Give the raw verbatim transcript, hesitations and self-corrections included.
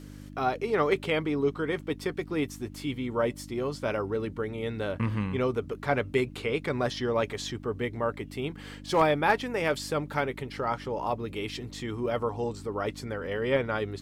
Uh, you know, it can be lucrative, but typically it's the T V rights deals that are really bringing in the, mm-hmm. you know, the b- kind of big cake, unless you're like a super big market team. So I imagine they have some kind of contractual obligation to whoever holds the rights in their area, and I'm